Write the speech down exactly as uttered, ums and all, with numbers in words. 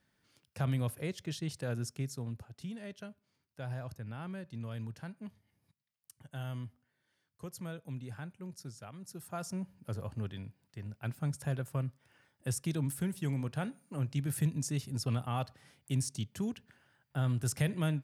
Coming-of-Age-Geschichte, also es geht so um ein paar Teenager, daher auch der Name, die neuen Mutanten. Ähm, kurz mal, um die Handlung zusammenzufassen, also auch nur den, den Anfangsteil davon. Es geht um fünf junge Mutanten und die befinden sich in so einer Art Institut. Ähm, das kennt man,